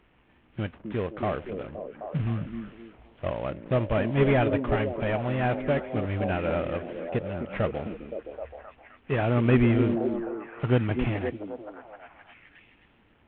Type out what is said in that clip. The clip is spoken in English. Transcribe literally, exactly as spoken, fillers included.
You would steal a car for them. Mm-hmm. So at some point, maybe out of the crime family aspect, but maybe not out of getting into trouble. Yeah, I don't know, maybe he was a good mechanic.